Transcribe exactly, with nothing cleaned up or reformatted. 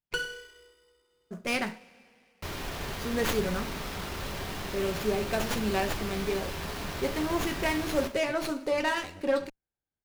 Altera. Es un decir, ¿no? Pero sí hay casos similares que me han llegado. Ya tengo siete años soltero, soltera, creo que